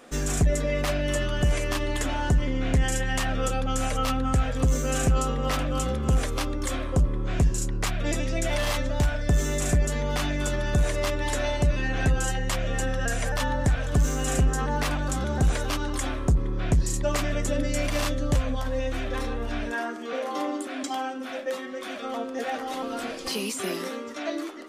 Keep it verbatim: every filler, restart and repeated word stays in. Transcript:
Jason.